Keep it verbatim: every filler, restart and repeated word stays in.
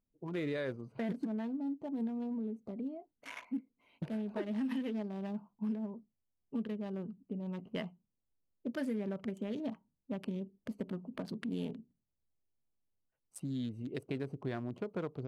¿Cómo le diría eso? Personalmente a mí no me molestaría que mi pareja me regalara una, un regalo de maquillaje. Y pues ella lo apreciaría, ya que pues te preocupa su piel. Sí, sí, es que ella se cuida mucho, pero pues